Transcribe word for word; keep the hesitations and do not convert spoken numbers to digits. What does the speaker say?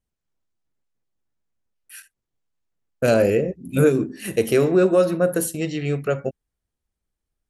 Ah, é? Eu- é que eu, eu gosto de uma tacinha de vinho para